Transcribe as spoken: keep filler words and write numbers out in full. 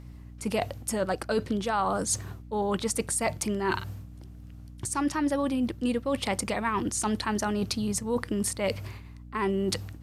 to get to like open jars, or just accepting that sometimes I will need a wheelchair to get around, sometimes I'll need to use a walking stick, and